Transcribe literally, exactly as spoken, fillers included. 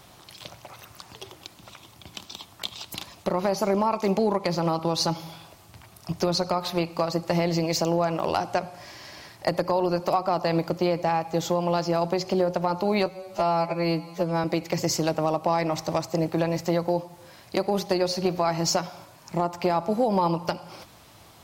Professori Martin Purke sanoi tuossa, tuossa kaksi viikkoa sitten Helsingissä luennolla, että, että koulutettu akateemikko tietää, että jos suomalaisia opiskelijoita vaan tuijottaa riittävän pitkästi sillä tavalla painostavasti, niin kyllä niistä joku, joku sitten jossakin vaiheessa ratkeaa puhumaan, mutta